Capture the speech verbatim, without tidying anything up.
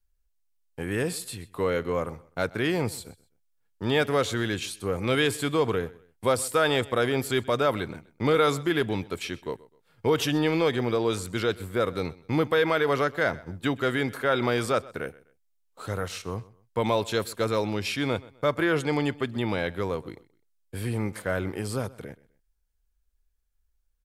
Вести, Коягорн, от Риенса? Нет, Ваше Величество, но вести добрые. Восстание в провинции подавлено. Мы разбили бунтовщиков. Очень немногим удалось сбежать в Верден. Мы поймали вожака, дюка Виндхальма из Аттры. Хорошо, помолчав, сказал мужчина, по-прежнему не поднимая головы. Виндхальм из Аттры.